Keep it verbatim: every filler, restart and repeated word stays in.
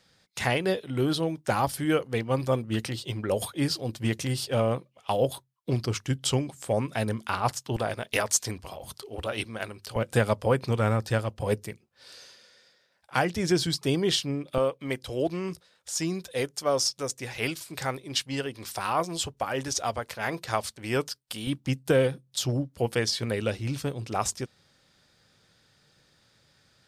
keine Lösung dafür, wenn man dann wirklich im Loch ist und wirklich äh, auch Unterstützung von einem Arzt oder einer Ärztin braucht oder eben einem Therapeuten oder einer Therapeutin. All diese systemischen äh, Methoden sind etwas, das dir helfen kann in schwierigen Phasen. Sobald es aber krankhaft wird, geh bitte zu professioneller Hilfe und lass dir